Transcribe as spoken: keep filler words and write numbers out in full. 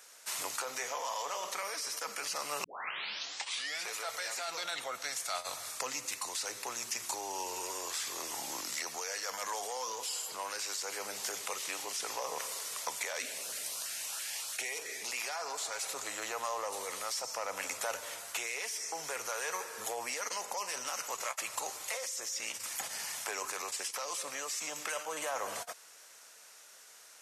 Nunca han dejado, ahora otra vez están pensando en... ¿Quién está pensando en el golpe de Estado? Políticos, hay políticos, que voy a llamarlo godos, no necesariamente del Partido Conservador, aunque hay, que ligados a esto que yo he llamado la gobernanza paramilitar, que es un verdadero gobierno con el narcotráfico, ese sí, pero que los Estados Unidos siempre apoyaron.